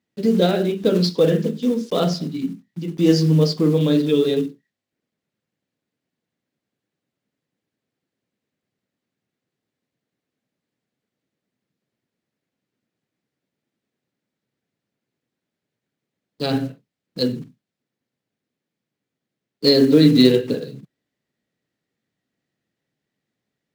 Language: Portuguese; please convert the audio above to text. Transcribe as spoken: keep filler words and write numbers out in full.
Ele dá ali, cara, uns quarenta quilos fácil de, de peso numas curvas mais violentas. Ah, é, é doideira, cara.